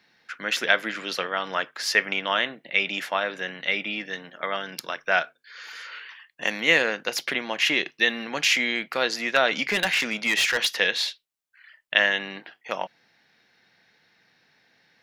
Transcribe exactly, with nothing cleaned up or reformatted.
Mostly average was around like seventy-nine, eighty-five, then eighty, then around like that. And yeah, that's pretty much it. Then once you guys do that, you can actually do a stress test, and yeah.